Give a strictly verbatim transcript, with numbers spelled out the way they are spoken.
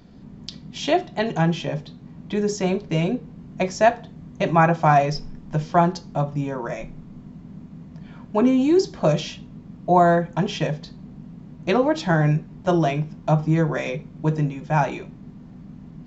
Shift and unshift do the same thing, except it modifies the front of the array. When you use push or unshift, it'll return the length of the array with a new value.